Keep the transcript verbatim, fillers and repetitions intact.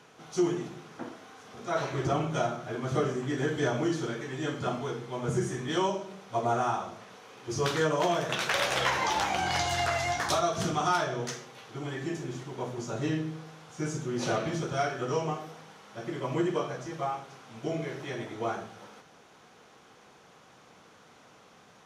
Chuji. Nataka kuitamka halmashauri zingine hivi ya mwisho, lakini nyie mtambue kwamba sisi ndio baba lao. Busokelo oye. Baada ya kusema hayo, ndugu mwenyekiti, nishukuru kwa fursa hii. Sisi tulishapishwa tayari Dodoma, lakini kwa mujibu wa katiba mbunge pia ni diwani.